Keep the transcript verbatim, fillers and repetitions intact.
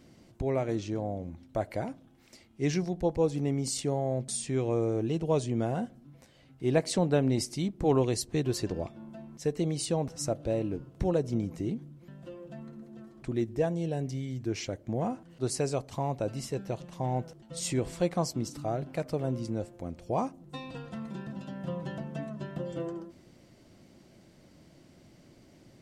pour la région PACA. Et je vous propose une émission sur les droits humains et l'action d'Amnesty pour le respect de ces droits. Cette émission s'appelle « Pour la dignité ». Tous les derniers lundis de chaque mois, de seize heures trente à dix-sept heures trente sur Fréquence Mistral quatre-vingt-dix-neuf point trois.